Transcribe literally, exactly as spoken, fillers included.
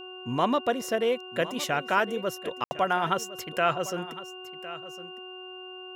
मम परिसरे कति शाकादिवस्तु आपणाः स्थिताः सन्ति?